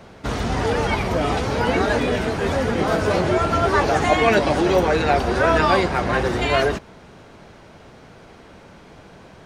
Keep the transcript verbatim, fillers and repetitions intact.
我幫你度好咗位㗎啦，你可以行埋就點解咧？